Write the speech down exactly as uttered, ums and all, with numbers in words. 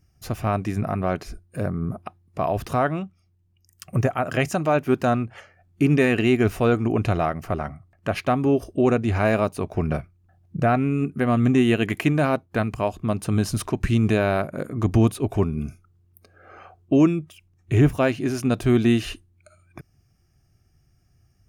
Verfahren diesen Anwalt ähm, beauftragen. Und der Rechtsanwalt wird dann in der Regel folgende Unterlagen verlangen. Das Stammbuch oder die Heiratsurkunde. Dann, wenn man minderjährige Kinder hat, dann braucht man zumindest Kopien der äh, Geburtsurkunden. Und hilfreich ist es natürlich,